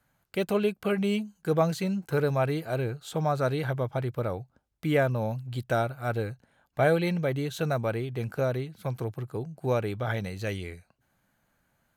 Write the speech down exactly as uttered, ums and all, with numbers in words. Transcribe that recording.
कैथ'लिकफोरनि गोबांसिन धोरोमारि आरो समाजारि हाबाफारिफोराव पियान', गिटार आरो वायलिन बायदि सोनाबारि देंखोआरि जन्त्रफोरखौ गुवारै बाहायनाय जायो।